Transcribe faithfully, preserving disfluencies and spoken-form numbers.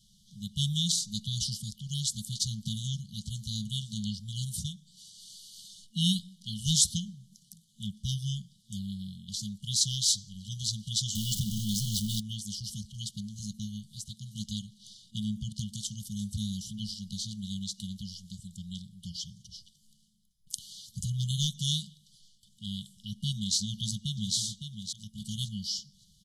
de pymes, de todas sus facturas de fecha anterior al treinta de abril de dos mil once, y el resto, el pago a las empresas, a las grandes empresas o las temporales de las mismas de sus facturas pendientes de pago hasta completar el importe del techo de referencia de doscientos sesenta y seis millones quinientos sesenta y cinco mil dos euros. De tal manera que eh, a pymes y otras de pymes y pymes aplicaremos